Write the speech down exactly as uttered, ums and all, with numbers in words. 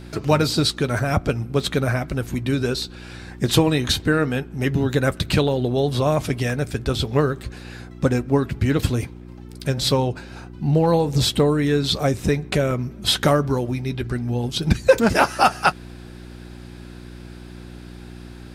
What is this going to happen? What's going to happen if we do this? It's only an experiment. Maybe we're going to have to kill all the wolves off again if it doesn't work. But it worked beautifully. And so, moral of the story is, I think um, Scarborough, we need to bring wolves in.